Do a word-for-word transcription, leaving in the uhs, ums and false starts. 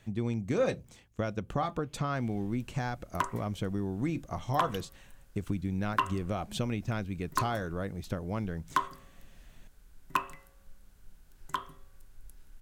doing good. For at the proper time we will recap. Uh, I'm sorry, we will reap a harvest if we do not give up. So many times we get tired, right, and we start wondering.